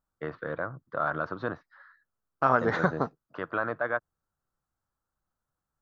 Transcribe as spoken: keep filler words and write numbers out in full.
Espera, te voy a dar las opciones. Ah, vale. Entonces, ¿qué planeta gas?